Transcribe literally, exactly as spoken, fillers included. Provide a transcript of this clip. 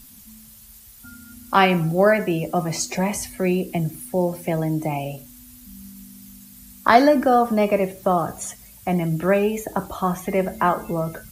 I am worthy of a stress-free and fulfilling day. I let go of negative thoughts and embrace a positive outlook